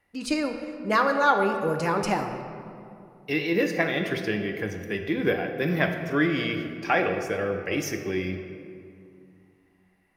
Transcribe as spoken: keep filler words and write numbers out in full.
fifty-two, now in Lowry or downtown. It, it is kind of interesting because if they do that, then you have three titles that are basically